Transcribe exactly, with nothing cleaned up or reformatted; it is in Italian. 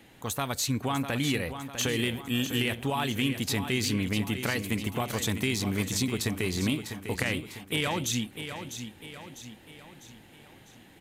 costava cinquanta lire, cioè le, le attuali venti centesimi, ventitré, ventiquattro centesimi, venticinque centesimi, ok? E oggi